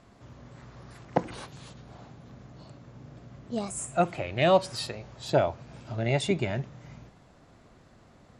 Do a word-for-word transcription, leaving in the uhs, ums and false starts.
Yes. Okay, now it's the same. So, I'm going to ask you again.